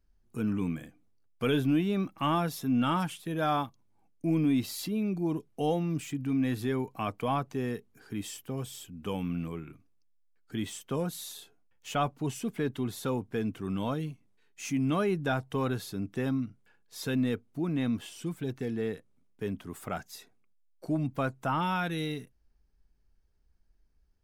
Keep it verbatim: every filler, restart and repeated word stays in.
în lume. Prăznuim azi nașterea unui singur om și Dumnezeu a toate, Hristos Domnul. Hristos și-a pus sufletul Său pentru noi și noi datori suntem să ne punem sufletele pentru frați. Cumpătare